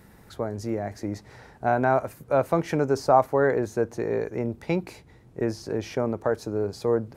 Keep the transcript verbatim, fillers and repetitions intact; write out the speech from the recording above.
X, Y, and Z axes. Uh, now, a, a function of the software is that uh, in pink is, is shown the parts of the sword